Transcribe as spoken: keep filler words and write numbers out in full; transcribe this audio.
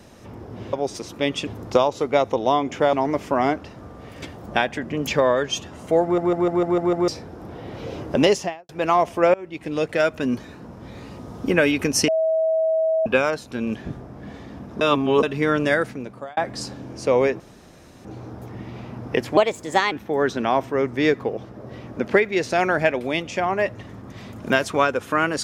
Level suspension. It's also got the long travel on the front, nitrogen charged, four wheel, wheel, wheel, wheel, wheel, wheel. And this has been off-road. You can look up and, you know, you can see dust and um, blood here and there from the cracks. So it it's what it's designed for as an off-road vehicle. The previous owner had a winch on it, and that's why the front is